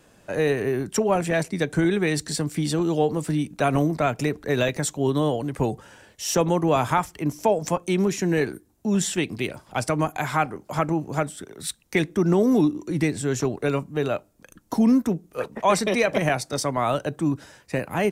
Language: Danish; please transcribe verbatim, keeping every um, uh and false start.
øh, tooghalvfjerds liter kølevæske, som fiser ud i rummet, fordi der er nogen, der har glemt eller ikke har skruet noget ordentligt på, så må du have haft en form for emotionel udsving der. Altså, der må, har, du, har, du, har skældt du nogen ud i den situation, eller, eller kunne du også der beherske dig så meget, at du sagde, ej,